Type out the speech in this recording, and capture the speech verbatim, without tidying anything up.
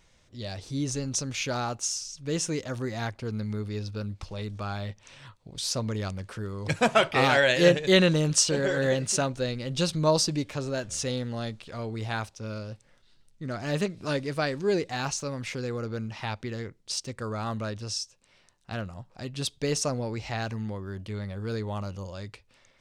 Yeah, he's in some shots. Basically, every actor in the movie has been played by somebody on the crew. okay, uh, all right. in, in an insert or in something, and just mostly because of that same like, oh, we have to, you know. And I think like if I really asked them, I'm sure they would have been happy to stick around. But I just, I don't know. I just based on what we had and what we were doing, I really wanted to like